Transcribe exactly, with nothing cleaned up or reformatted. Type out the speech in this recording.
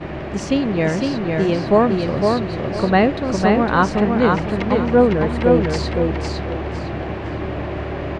The seniors, the, seniors, the informed the informed us, come out on summer afternoon on roller skates.